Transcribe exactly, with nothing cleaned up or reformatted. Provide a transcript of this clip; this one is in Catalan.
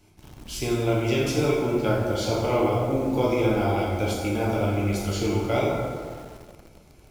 Si en la vigència del contracte s'aprova un codi anàleg destinat a l'administració local,